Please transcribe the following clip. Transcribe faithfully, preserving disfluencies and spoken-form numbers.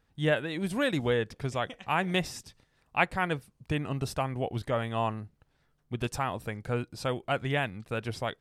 Yeah, it was really weird because like I missed, I kind of didn't understand what was going on with the title thing. Cause, so at the end, they're just like,